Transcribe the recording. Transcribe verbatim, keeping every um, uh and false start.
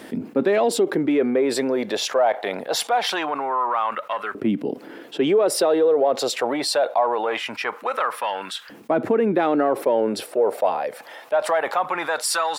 But they also can be amazingly distracting, especially when we're around other people. So U S Cellular wants us to reset our relationship with our phones by putting down our phones for five. That's right, a company that sells